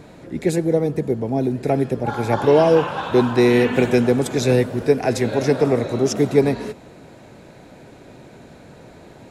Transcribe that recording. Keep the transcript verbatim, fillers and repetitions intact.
y que seguramente pues vamos a darle un trámite para que sea aprobado, donde pretendemos que se ejecuten al cien por ciento los recursos que hoy tiene